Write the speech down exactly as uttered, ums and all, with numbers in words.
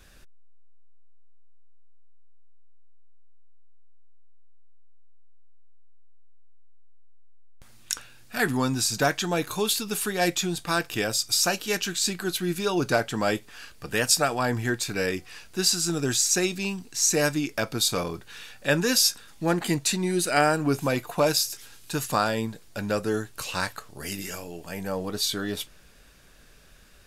Hi everyone, this is Doctor Mike, host of the free iTunes podcast, Psychiatric Secrets Revealed with Doctor Mike, but that's not why I'm here today. This is another Saving Savvy episode, and this one continues on with my quest to find another clock radio. I know, what a serious...